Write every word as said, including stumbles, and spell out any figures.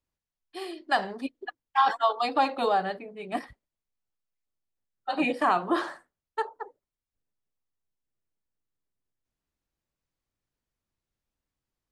หนังผีเราไม่ค่อยกลัวนะจริงๆอะบางทีขำ